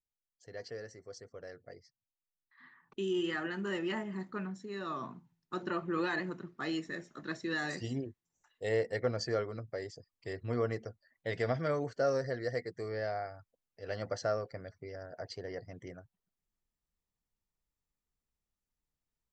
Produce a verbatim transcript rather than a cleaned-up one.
Sería chévere si fuese fuera del país. Y hablando de viajes, ¿has conocido otros lugares, otros países, otras ciudades? Sí, he, he conocido algunos países, que es muy bonito. El que más me ha gustado es el viaje que tuve a, el año pasado, que me fui a, a Chile y Argentina.